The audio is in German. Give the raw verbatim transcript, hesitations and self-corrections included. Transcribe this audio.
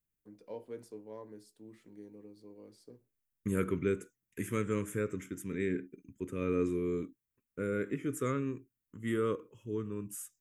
Und auch wenn es so warm ist, duschen gehen oder so, weißt du? Ja, komplett. Ich meine, wenn man fährt, dann schwitzt man eh brutal. Also, äh, ich würde sagen, wir holen uns